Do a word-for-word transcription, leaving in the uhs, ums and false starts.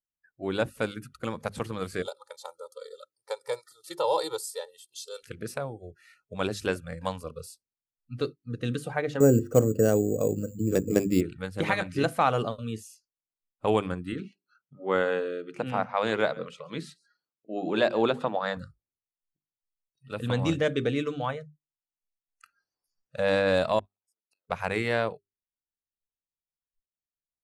واللفه اللي انت بتتكلم بتاعت الشرطه المدرسيه، لا ما كانش عندنا طاقيه، لا كان كان في طواقي بس يعني مش مش تلبسها و... وملهاش لازمه، يعني منظر بس. انتوا بتلبسوا حاجه شبه السكارف كده او او منديل؟ منديل في حاجه بتلف على القميص، هو المنديل وبيتلف على حوالين الرقبه مش القميص، ولا ولفه معينه. لفة المنديل معينة. ده بيبقى ليه لون معين؟ اه, آه بحريه